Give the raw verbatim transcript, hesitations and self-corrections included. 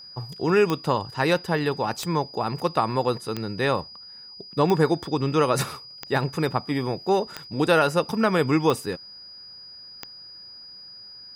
오늘부터 다이어트 하려고 아침 먹고 아무것도 안 먹었었는데요. 너무 배고프고 눈 돌아가서 양푼에 밥 비벼 먹고 모자라서 컵라면에 물 부었어요.